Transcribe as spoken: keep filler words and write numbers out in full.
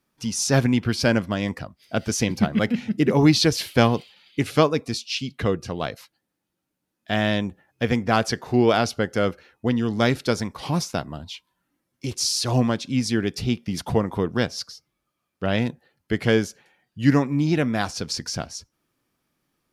seventy percent of my income at the same time. Like it always just felt, it felt like this cheat code to life. And I think that's a cool aspect of when your life doesn't cost that much, it's so much easier to take these quote unquote risks, right? Because you don't need a massive success.